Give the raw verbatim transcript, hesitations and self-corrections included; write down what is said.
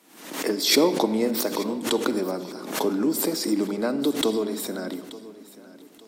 El show comienza con un toque de banda, con luces iluminando todo el escenario.